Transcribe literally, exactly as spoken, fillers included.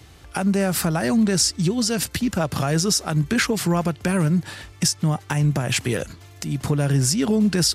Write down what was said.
An der Verleihung des Josef-Pieper-Preises an Bischof Robert Barron ist nur ein Beispiel. Die Polarisierung des